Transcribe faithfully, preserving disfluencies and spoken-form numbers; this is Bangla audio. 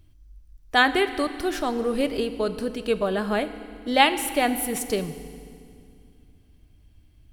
তাঁদের তথ্য সংগ্রহের এই পদ্ধতিকে বলা হয় ল্যান্ডস্ক্যান সিস্টেম।